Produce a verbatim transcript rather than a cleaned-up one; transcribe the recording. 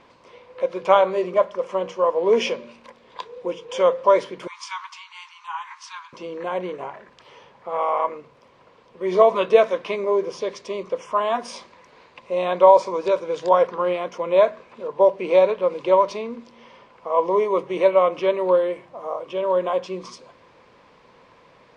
at the time leading up to the French Revolution, which took place between seventeen eighty-nine and seventeen ninety-nine. Um, resulted in the death of King Louis the sixteenth of France, and also the death of his wife Marie Antoinette. They were both beheaded on the guillotine. Uh, Louis was beheaded on January uh, January nineteenth.